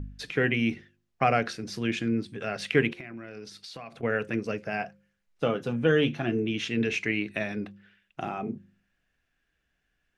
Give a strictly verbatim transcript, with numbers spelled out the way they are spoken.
security products and solutions, uh, security cameras, software, things like that. So it's a very kind of niche industry, and um,